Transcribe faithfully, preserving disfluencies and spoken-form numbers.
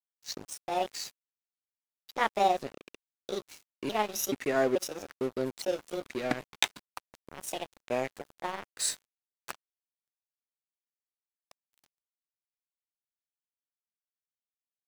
some specs. Not bad. You gotta see P R, which is equivalent to the P R. One second. Back of box.